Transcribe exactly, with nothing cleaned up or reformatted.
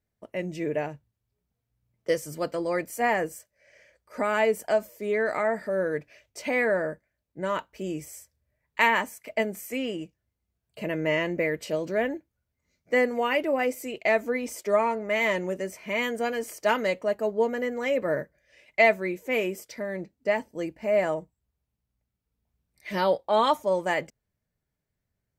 and Judah. This is what the Lord says. Cries of fear are heard, terror, not peace. Ask and see, can a man bear children? Then why do I see every strong man with his hands on his stomach like a woman in labor, every face turned deathly pale? How awful that